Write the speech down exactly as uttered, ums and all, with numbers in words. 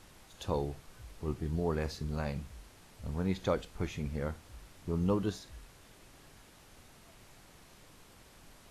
toe will be more or less in line. And when he starts pushing here, you'll notice